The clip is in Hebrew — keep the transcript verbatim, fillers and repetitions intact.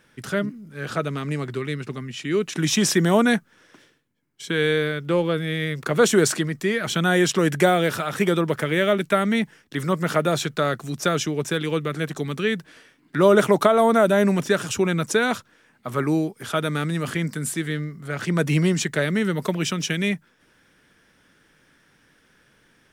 איתכם, אחד המאמנים הגדולים, יש לו גם אישיות, שלישי סימאונה, שדור, אני מקווה שהוא יסכים איתי, השנה יש לו אתגר הכי גדול בקריירה לטעמי, לבנות מחדש את הקבוצה שהוא רוצה לראות באתלטיקו מדריד, לא הולך לו קל העונה, עדיין הוא מצליח איכשהו לנצח, אבל הוא אחד המאמנים הכי אינטנסיביים והכי מדהימים שקיימים, ומקום ראשון שני,